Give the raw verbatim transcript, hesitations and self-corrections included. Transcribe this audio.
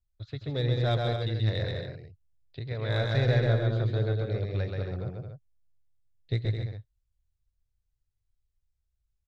उसी की मेरे हिसाब से चीज है यार नहीं। ठीक है, मैं ऐसे ही रैंडमली सब जगह तो नहीं अप्लाई करूंगा। ठीक है।